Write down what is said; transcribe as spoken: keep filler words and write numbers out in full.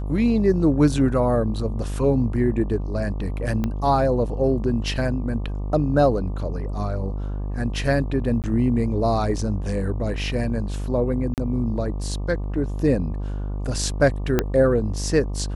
green in the wizard arms of the foam-bearded Atlantic, an isle of old enchantment, a melancholy isle, enchanted and dreaming lies, and there by Shannon's flowing in the moonlight, spectre thin, the spectre Erin sits,